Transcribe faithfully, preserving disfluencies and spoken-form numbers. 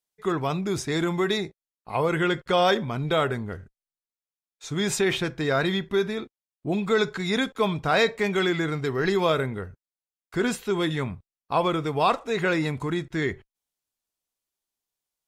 வந்து சேரும்படி அவர்களுக்காய் மன்றாடுங்கள். சுவிசேஷத்தை அறிவிப்பதில் உங்களுக்கு இருக்கும் தயக்கங்களிலிருந்து வெளிவாருங்கள். கிறிஸ்துவையும் அவரது வார்த்தைகளையும் குறித்து